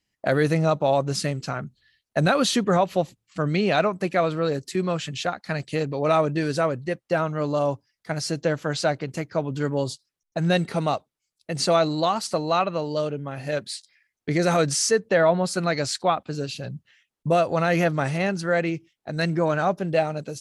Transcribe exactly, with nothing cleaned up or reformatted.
everything up all at the same time. And that was super helpful for me. I don't think I was really a two motion shot kind of kid, but what I would do is I would dip down real low, kind of sit there for a second, take a couple dribbles, and then come up. And so I lost a lot of the load in my hips because I would sit there almost in like a squat position. But when I have my hands ready and then going up and down at the